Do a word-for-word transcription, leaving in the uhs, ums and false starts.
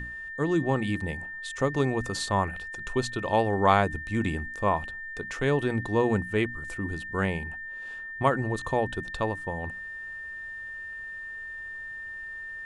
Early one evening, struggling with a sonnet that twisted all awry the beauty and thought that trailed in glow and vapor through his brain, Martin was called to the telephone.